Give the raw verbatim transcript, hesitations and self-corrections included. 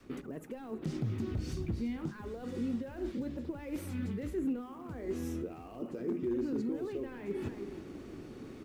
Let's go. Jim, I love what you've done with the place. This is nice. Oh, thank you. This, this is, is cool. really so- nice.